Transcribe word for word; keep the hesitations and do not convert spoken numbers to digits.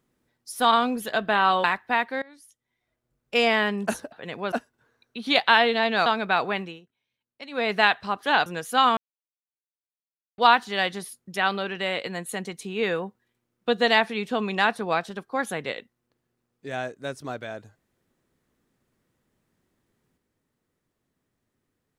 songs about backpackers, and and it was yeah I I know a song about Wendy. Anyway, that popped up in the song. Watched it. I just downloaded it and then sent it to you. But then after you told me not to watch it, of course I did. Yeah, that's my bad.